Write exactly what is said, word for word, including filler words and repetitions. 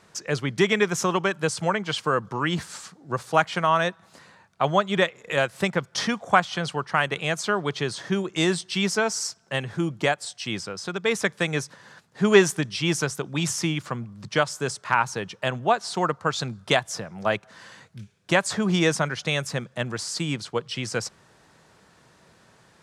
As we dig into this a little bit this morning, just for a brief reflection on it, I want you to uh, think of two questions we're trying to answer, which is who is Jesus and who gets Jesus? So the basic thing is, who is the Jesus that we see from just this passage, and what sort of person gets him? Like, gets who he is, understands him, and receives what Jesus